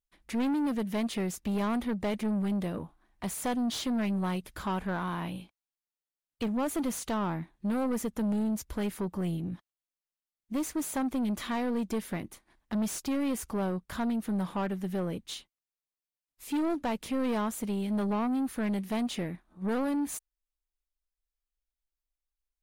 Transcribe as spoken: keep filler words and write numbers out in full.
Dreaming of adventures beyond her bedroom window, a sudden shimmering light caught her eye. It wasn't a star, nor was it the moon's playful gleam. This was something entirely different, a mysterious glow coming from the heart of the village. Fueled by curiosity and the longing for an adventure, Rowan